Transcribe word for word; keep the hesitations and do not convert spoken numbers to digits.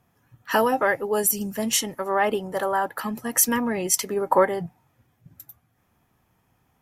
However, it was the invention of writing that allowed complex memories to be recorded.